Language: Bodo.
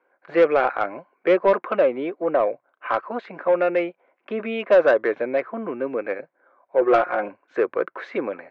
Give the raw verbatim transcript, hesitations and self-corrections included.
जेब्ला आं बेगर फोनायनि उनाव हाखौ सिंखावनानै गिबि गाजा बेरजेननायखौ नुनो मोनो अब्ला आं जोबोद खुसि मोनो।